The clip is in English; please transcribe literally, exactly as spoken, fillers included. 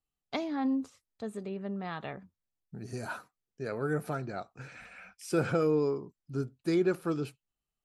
And does it even matter? Yeah. Yeah, we're going to find out. So the data for this